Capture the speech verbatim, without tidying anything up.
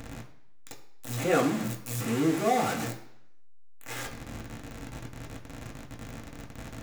Him being God.